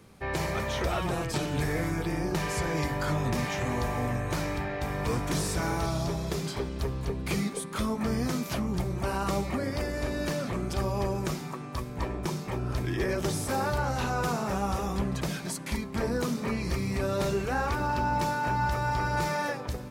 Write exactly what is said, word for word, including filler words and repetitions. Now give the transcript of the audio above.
I tried not to let it take control, but the sound keeps coming through my window. Yeah, the sound is keeping me alive.